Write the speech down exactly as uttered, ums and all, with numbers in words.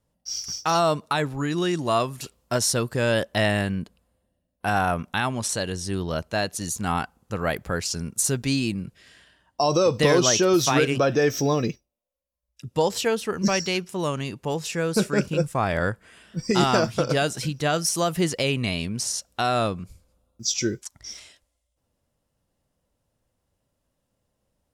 Um, I really loved Ahsoka and um, I almost said Azula. That is not the right person. Sabine. Although both like shows fighting. written by Dave Filoni. Both shows written by Dave Filoni. Both shows freaking fire. yeah. Um, he does. He does love his A names. Um, it's true.